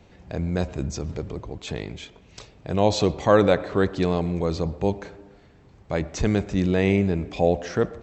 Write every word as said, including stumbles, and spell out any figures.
and methods of biblical change. And also part of that curriculum was a book by Timothy Lane and Paul Tripp